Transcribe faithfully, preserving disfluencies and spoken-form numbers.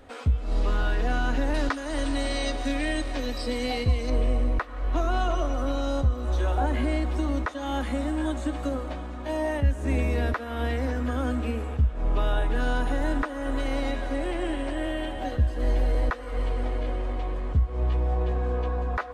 पाया है मैंने फिर तुझे, हो चाहे तू चाहे मुझको, ऐसी अदाएं मांगी, पाया है मैंने फिर